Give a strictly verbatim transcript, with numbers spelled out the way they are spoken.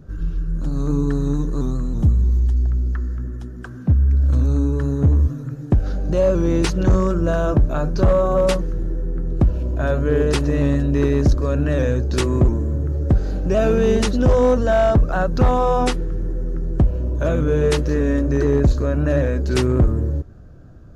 There is no love at all. Everything disconnected. There is no love at all. Everything disconnected.